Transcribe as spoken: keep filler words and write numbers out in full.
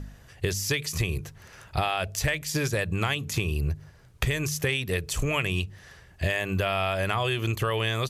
is sixteenth. Uh, Texas at nineteen. Penn State at twenty. And uh, and I'll even throw in, let's